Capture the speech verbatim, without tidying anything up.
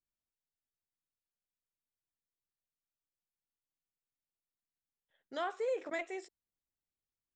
Nossa, e aí, como é que tem isso?